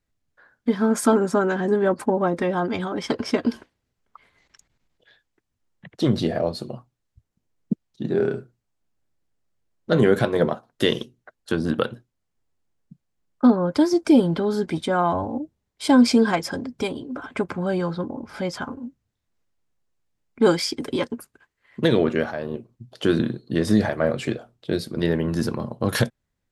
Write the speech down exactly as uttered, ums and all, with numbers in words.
然后算了算了，还是不要破坏对他美好的想象。晋级还有什么？记得，那你会看那个吗？电影就日本的。嗯，但是电影都是比较像新海诚的电影吧，就不会有什么非常热血的样子。那个我觉得还就是也是还蛮有趣的，就是什么你的名字什么，我看